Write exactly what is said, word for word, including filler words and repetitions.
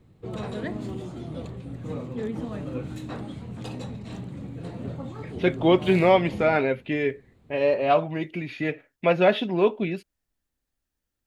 Você com outros nomes, tá, né? Porque é, é algo meio clichê. Mas eu acho louco isso.